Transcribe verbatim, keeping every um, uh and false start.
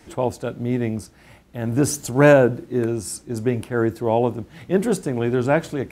twelve-step meetings, and this thread is, is being carried through all of them. Interestingly, there's actually a